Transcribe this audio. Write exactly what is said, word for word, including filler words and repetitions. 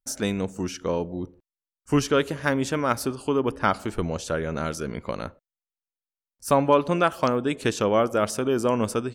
اصل این نوع فروشگاه بود. فروشگاهی که همیشه محصول خود رو با تخفیف مشتریان عرضه میکنن. سام والتون در خانواده کشاورز در سال هزار و نهصد و